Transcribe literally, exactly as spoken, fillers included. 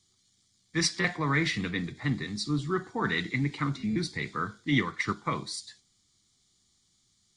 This declaration of independence was reported in the county newspaper, the Yorkshire Post.